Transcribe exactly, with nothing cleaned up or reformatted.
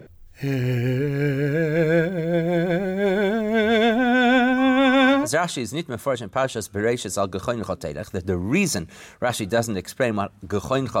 As Rashi is nit mefarsh in Parshas Bereishis al Gechoincha Telech, that the reason Rashi doesn't explain what Gechoincha